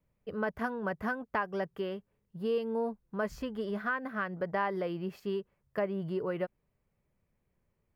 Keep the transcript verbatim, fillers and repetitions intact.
ꯃꯊꯪ ꯃꯊꯪ ꯇꯥꯛꯂꯛꯀꯦ, ꯌꯦꯡꯉꯨ ꯃꯁꯤꯒꯤ ꯏꯍꯥꯟ ꯍꯥꯟꯕꯗ ꯂꯩꯔꯤꯁꯤ ꯀꯔꯤꯒꯤ ꯑꯣꯏꯔꯝ